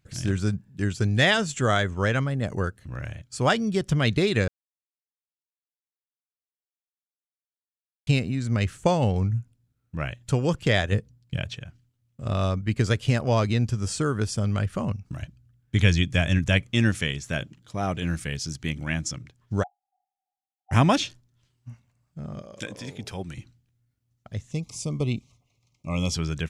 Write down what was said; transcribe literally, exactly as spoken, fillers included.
Right. There's a there's a N A S drive right on my network, right? So I can get to my data. Can't use my phone, right, to look at it. Gotcha. Uh, because I can't log into the service on my phone, right? Because you, that inter that interface, that cloud interface, is being ransomed, right? How much? Uh, I think you told me. I think somebody, or unless it was a different.